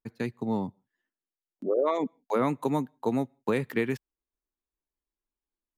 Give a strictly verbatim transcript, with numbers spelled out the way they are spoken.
¿cachai? Como, weón, weón, ¿cómo, cómo puedes creer eso?